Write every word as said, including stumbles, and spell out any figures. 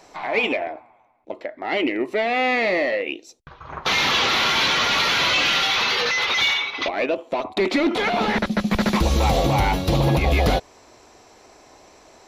Hey there, look at my new face! Why the fuck did you do it?